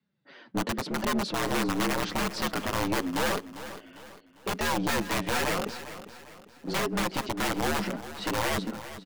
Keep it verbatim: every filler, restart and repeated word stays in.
Но ты посмотри на свою маму, она вышла отца, который ее бьет, и ты ей доверилась. Взять найти тебя мужа, серьезно.